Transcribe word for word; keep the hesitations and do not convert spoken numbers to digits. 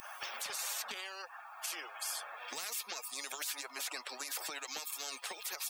to scare Jews. Last month, the University of Michigan police cleared a month-long protest